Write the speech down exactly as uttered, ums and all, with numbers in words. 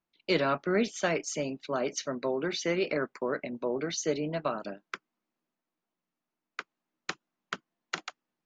It operates sightseeing flights from Boulder City Airport in Boulder City, Nevada.